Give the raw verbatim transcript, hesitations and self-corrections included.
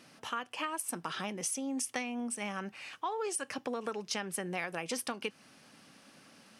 podcasts, some behind the scenes things, and always a couple of little gems in there that I just don't get